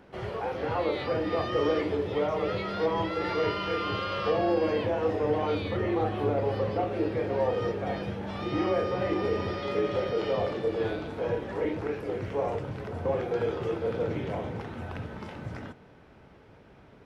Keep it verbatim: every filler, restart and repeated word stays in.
And now the sprint up the race as well, and France and Great Britain all the way down the line, pretty much level, but nothing is going to alter the fact. The U S A win is at the start of the men's stand. Great Britain and France going there in the semi-final.